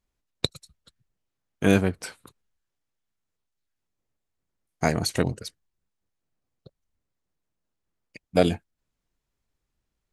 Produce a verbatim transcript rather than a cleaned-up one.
En efecto. Hay más preguntas. Dale.